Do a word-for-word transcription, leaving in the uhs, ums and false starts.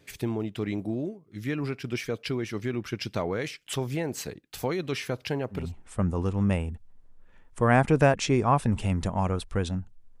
w tym monitoringu, wielu rzeczy doświadczyłeś, o wielu przeczytałeś. Co więcej, twoje doświadczenia... From the little maid. For after that she often came to Otto's prison,